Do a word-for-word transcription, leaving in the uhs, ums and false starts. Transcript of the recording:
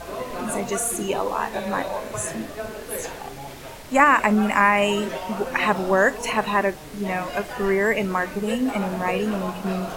because I just see a lot of my oldest. Yeah, I mean, I w- have worked, have had a, you know, a career in marketing and in writing and in communication.